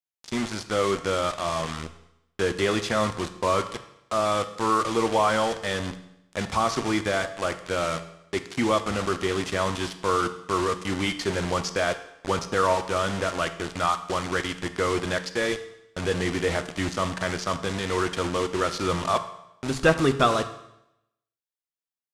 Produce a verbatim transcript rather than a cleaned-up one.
seems as though the um, the daily challenge was bugged uh, for a little while, and and possibly that like the they queue up a number of daily challenges for for a few weeks, and then once that once they're all done, that like there's not one ready to go the next day, and then maybe they have to do some kind of something in order to load the rest of them up. This definitely felt like